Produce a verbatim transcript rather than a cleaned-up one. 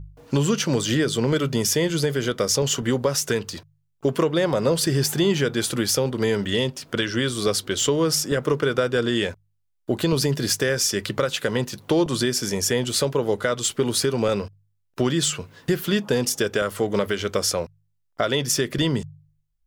Nos últimos dias, o número de incêndios em vegetação subiu bastante. O problema não se restringe à destruição do meio ambiente, prejuízos às pessoas e à propriedade alheia. O que nos entristece é que praticamente todos esses incêndios são provocados pelo ser humano. Por isso, reflita antes de atear fogo na vegetação. Além de ser crime,